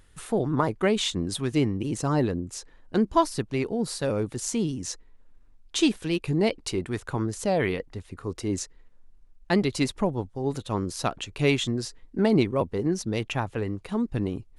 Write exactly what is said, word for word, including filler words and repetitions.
for migrations within these islands, and possibly also overseas, chiefly connected with commissariat difficulties, and it is probable that on such occasions many robins may travel in company,